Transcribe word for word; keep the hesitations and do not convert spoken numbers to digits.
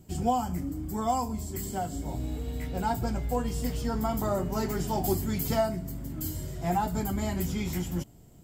One, we're always successful. And I've been a forty-six year member of Labor's Local three ten, and I've been a man of Jesus for